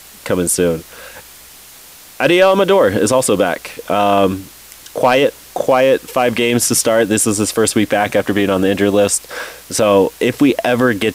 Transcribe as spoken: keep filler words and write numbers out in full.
coming soon. Adiel Amador is also back. Um, quiet, quiet five games to start. This is his first week back after being on the injured list. So if we ever get